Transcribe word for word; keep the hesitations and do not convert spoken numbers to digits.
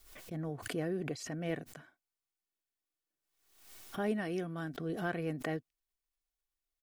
ja nuuhkia yhdessä merta. Aina ilmaantui arjen täyttä